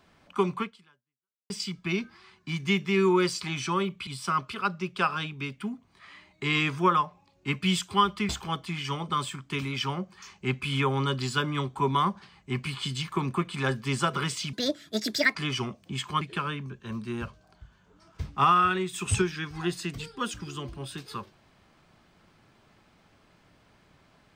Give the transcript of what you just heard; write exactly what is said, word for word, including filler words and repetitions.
comme quoi qu'il a des I P, il D D O S les gens, et puis c'est un pirate des Caraïbes et tout. Et voilà. Et puis il se croit intelligent d'insulter les gens. Et puis on a des amis en commun. Et puis qui dit comme quoi qu'il a des adresses I P et qui pirate les gens. Il se croit des Caraïbes, M D R. Allez, sur ce, je vais vous laisser. Dites-moi ce que vous en pensez de ça.